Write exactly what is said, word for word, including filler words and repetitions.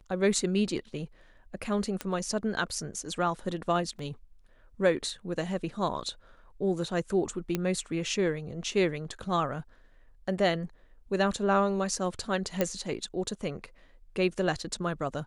I wrote immediately, accounting for my sudden absence as Ralph had advised me. Wrote, with a heavy heart, all that I thought would be most reassuring and cheering to Clara, and then, without allowing myself time to hesitate or to think, gave the letter to my brother.